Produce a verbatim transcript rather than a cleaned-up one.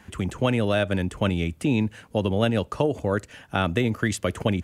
Between twenty eleven and twenty eighteen, while the millennial cohort, um, they increased by twenty